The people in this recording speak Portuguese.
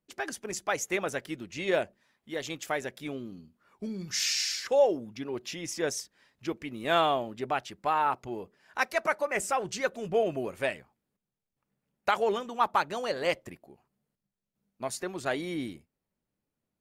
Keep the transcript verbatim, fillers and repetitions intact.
A gente pega os principais temas aqui do dia e a gente faz aqui um, um show de notícias, de opinião, de bate-papo. Aqui é pra começar o dia com bom humor, velho. Tá rolando um apagão elétrico. Nós temos aí